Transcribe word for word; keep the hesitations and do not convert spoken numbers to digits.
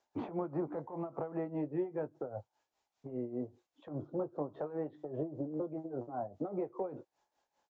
почему, в каком направлении двигаться и в чем смысл человеческой жизни, многие не знают. Многие ходят